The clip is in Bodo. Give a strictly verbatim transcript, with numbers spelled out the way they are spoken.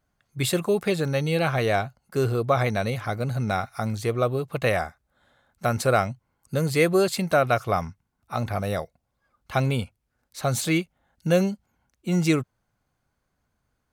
बिसोरखौ फेजेन्नायनि राहाया गोहो बाहायनानै हागोन होन्ना आं जेब्लाबो फोथाया। दानसोरां नों जेबो सिन्था दाख्लाम आं थानायाव। थांनि, सानस्त्रि नों इनजिउर्द